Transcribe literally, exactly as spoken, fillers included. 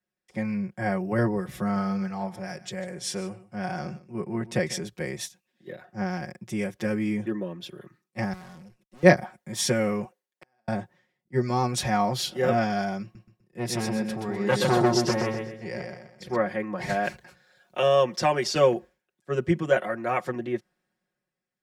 and uh, where we're from and all of that jazz. So uh, we're, we're Texas-based. Yeah. Uh, D F W. Your mom's room. Um, yeah. So uh, your mom's house. Yeah. Um, it's it's a notorious. That's where we stay. Yeah. It's where I hang my hat. Um, Tommy, so for the people that are not from the D F W,